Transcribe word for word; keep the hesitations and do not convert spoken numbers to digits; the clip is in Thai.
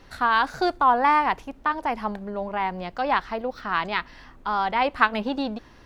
ค่ะคือตอนแรกอะที่ตั้งใจทำโรงแรมเนี่ยก็อยากให้ลูกค้าเนี่ยได้พักในที่ดี